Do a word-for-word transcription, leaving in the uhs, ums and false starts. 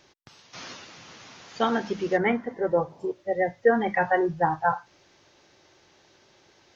Sono tipicamente prodotti per reazione catalizzata.